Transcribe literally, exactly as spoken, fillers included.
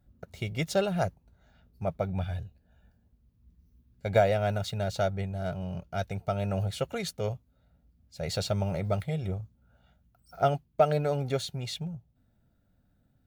at higit sa lahat, mapagmahal. Kagaya nga ng sinasabi ng ating Panginoong Hesukristo sa isa sa mga ebanghelyo, ang Panginoong Diyos mismo